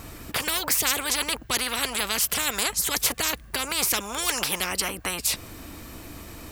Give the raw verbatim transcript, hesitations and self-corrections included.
लोग सार्वजनिक परिवहन व्यवस्था में स्वच्छता कमी सँ मोन घिना जाइत अछि।